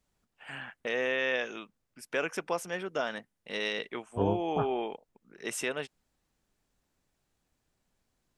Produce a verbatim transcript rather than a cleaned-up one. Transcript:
É, espero que você possa me ajudar, né? É, eu Opa, vou. Esse ano